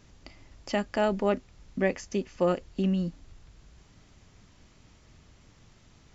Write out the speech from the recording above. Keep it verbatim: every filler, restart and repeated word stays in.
Chaka bought Breadsticks for Emil